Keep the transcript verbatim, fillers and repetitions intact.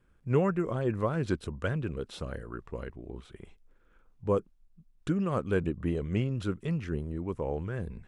"Nor do I advise its abandonment, sire," replied Wolsey. "But do not let it be a means of injuring you with all men.